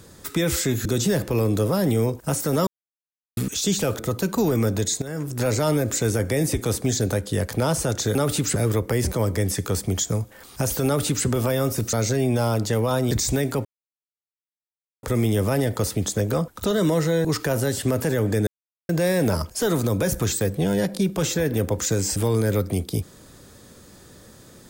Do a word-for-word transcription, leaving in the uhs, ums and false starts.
W pierwszych godzinach po lądowaniu astronauci ściśle protokoły medyczne wdrażane przez agencje kosmiczne takie jak NASA czy astronauci przez Europejską Agencję Kosmiczną. Astronauci przebywający wrażeni na działanie medycznego promieniowania kosmicznego, które może uszkadzać materiał genetyczny D N A, zarówno bezpośrednio, jak i pośrednio poprzez wolne rodniki.